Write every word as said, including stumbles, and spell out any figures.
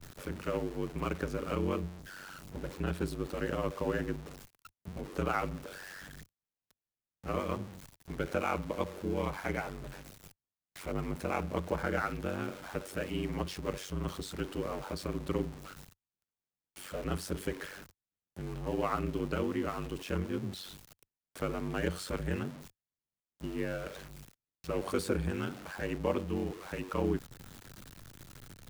فكرة والمركز الأول، وبتنافس بطريقة قوية جدا، وبتلعب اه بتلعب بأقوى حاجة عندها. فلما تلعب بأقوى حاجة عندها هتلاقي ماتش برشلونة خسرته أو حصل دروب. فنفس الفكرة إن هو عنده دوري وعنده تشامبيونز، فلما يخسر هنا ي... لو خسر هنا هي برضو هيقوي